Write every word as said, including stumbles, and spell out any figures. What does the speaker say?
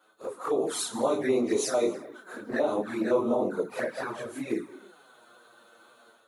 Of course, my being disabled could now be no longer kept out of view.